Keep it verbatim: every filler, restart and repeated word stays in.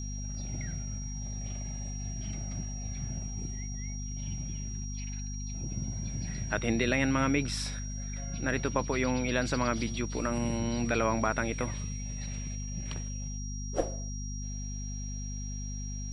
At hindi lang yan mga migs, narito pa po yung ilan sa mga video po ng dalawang batang ito.